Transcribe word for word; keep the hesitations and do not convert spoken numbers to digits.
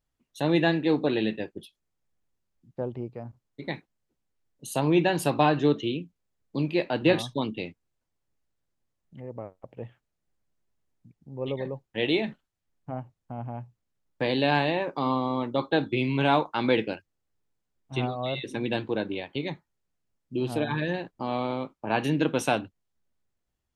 संविधान के ऊपर ले लेते हैं कुछ। चल ठीक है। ठीक है। संविधान सभा जो थी उनके अध्यक्ष हाँ। कौन थे? ये बाप रे, बोलो ठीक है, बोलो। रेडी है? हाँ हाँ हाँ। पहला है डॉक्टर भीमराव आम्बेडकर, हाँ और। जिन्होंने संविधान पूरा दिया। ठीक है। दूसरा हाँ। है अ, राजेंद्र प्रसाद।